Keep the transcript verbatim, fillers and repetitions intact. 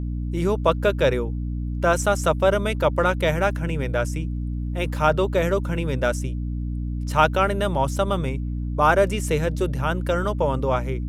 इहो पक करियो त असां सफ़र में कपड़ा कहिड़ा खणी वेंदासीं ऐं खाधो कहिड़ो खणी वेंदासीं, छाकाणि इन मौसम में ॿार जी सिहत जो ध्यान करणो पवंदो आहे।